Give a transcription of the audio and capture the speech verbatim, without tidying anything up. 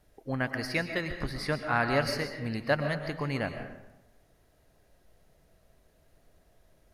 una creciente disposición a aliarse militarmente con Irán.